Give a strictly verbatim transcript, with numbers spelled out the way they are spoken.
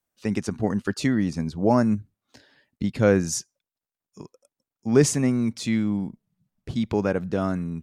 think it's important for two reasons. One, because listening to people that have done